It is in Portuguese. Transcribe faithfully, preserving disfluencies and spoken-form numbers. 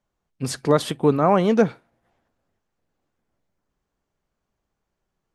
Não se classificou não ainda?